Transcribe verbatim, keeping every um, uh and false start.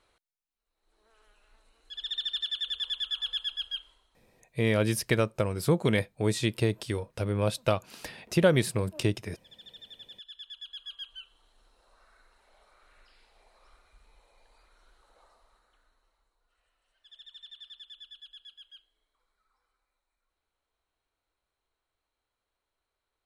えー、味付けだったのですごくね美味しいケーキを食べました。ティラミスのケーキです。